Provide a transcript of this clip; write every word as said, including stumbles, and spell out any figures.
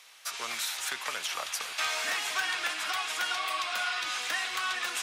und für College-Schlagzeug.